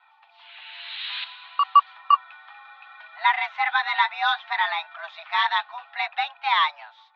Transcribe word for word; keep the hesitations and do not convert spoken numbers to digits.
La reserva de la biosfera La Encrucijada cumple veinte años.